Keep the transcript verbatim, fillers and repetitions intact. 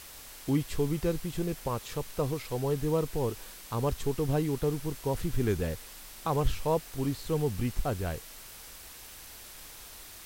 ওই ছবিটার পিছনে পাঁচ সপ্তাহ সময় দেওয়ার পর আমার ছোট ভাই ওটার উপর কফি ফেলে দেয়। আমার সব পরিশ্রমও বৃথা যায়।